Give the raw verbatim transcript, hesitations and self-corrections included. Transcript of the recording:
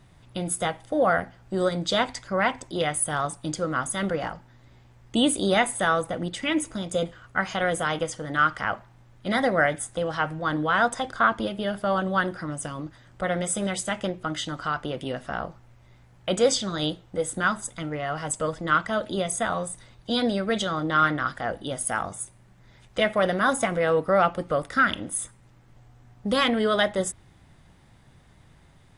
In step four, we will inject correct E S cells into a mouse embryo. These E S cells that we transplanted are heterozygous for the knockout. In other words, they will have one wild-type copy of U F O on one chromosome, but are missing their second functional copy of U F O. Additionally, this mouse embryo has both knockout E S cells and the original non-knockout E S cells. Therefore, the mouse embryo will grow up with both kinds. Then we will let this